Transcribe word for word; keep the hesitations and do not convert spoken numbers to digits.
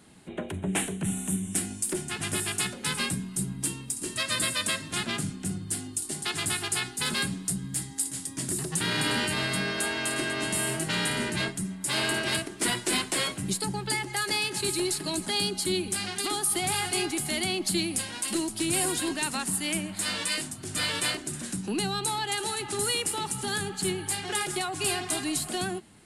Estou completamente descontente. Você é bem diferente do que eu julgava ser. O meu amor é muito importante pra que alguém a todo instante